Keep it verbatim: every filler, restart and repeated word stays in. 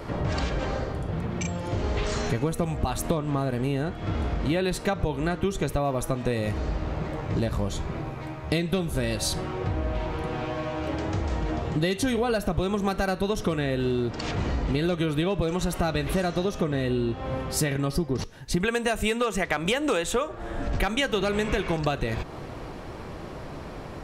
que cuesta un pastón, madre mía. Y el Scapognathus, que estaba bastante lejos. Entonces, de hecho igual hasta podemos matar a todos con el... Miren lo que os digo, podemos hasta vencer a todos con el Cernosuchus. Simplemente haciendo, o sea, cambiando eso, cambia totalmente el combate.